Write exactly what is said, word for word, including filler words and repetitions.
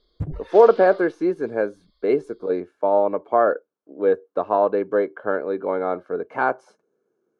The Florida Panthers season has basically fallen apart with the holiday break currently going on for the Cats.